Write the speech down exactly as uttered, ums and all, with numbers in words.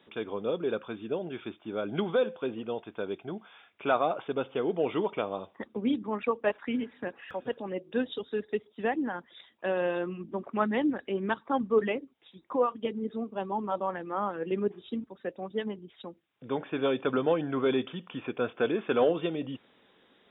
Grenoble et la présidente du festival, nouvelle présidente, est avec nous, Clara Sebastiao. Bonjour Clara. Oui, bonjour Patrice. En fait, on est deux sur ce festival, euh, donc moi-même et Martin Bollet, qui co-organisons vraiment main dans la main euh, les Modifilms pour cette onzième édition. Donc c'est véritablement une nouvelle équipe qui s'est installée, c'est la onzième édition.